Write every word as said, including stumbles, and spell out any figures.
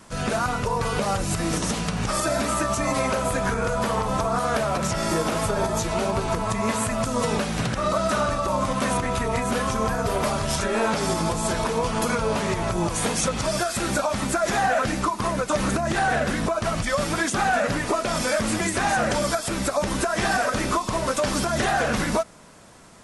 Se mi se čini da se grdno varaš, jer na sledeći moment ti si tu. Pa da li poruke spike između redova, želimo se po prvi put. Slušam tvoga srca okucaje, nema niko koga toliko znaje. Ne pripadam ti, otvoriš me, ne pripadam, ne reci mi gdje. Slušam tvoga srca okucaje, nema niko koga toliko znaje.